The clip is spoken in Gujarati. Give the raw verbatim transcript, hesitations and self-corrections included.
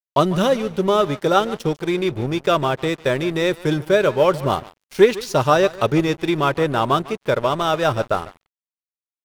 અંધાયુધ્ધમાં વિકલાંગ છોકરીની ભૂમિકા માટે તેણીને ફિલ્મફેર એવોર્ડ્સમાં શ્રેષ્ઠ સહાયક અભિનેત્રી માટે નામાંકિત કરવામાં આવ્યાં હતાં.